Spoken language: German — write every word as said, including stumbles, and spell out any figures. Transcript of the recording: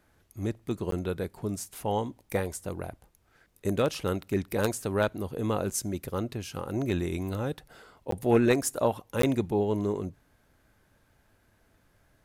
Mitbegründer der Kunstform Gangster-Rap. In Deutschland gilt Gangster-Rap noch immer als migrantische Angelegenheit, obwohl längst auch Eingeborene und